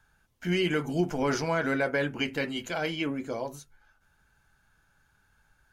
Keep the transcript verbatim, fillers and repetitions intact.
Puis le groupe rejoint le label britannique I E Records.